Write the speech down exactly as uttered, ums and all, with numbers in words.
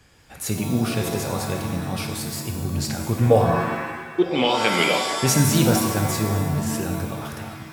C D U-Chef des Auswärtigen Ausschusses im Bundestag. Guten Morgen. Guten Morgen, Herr Müller. Wissen Sie, was die Sanktionen bislang gebracht haben?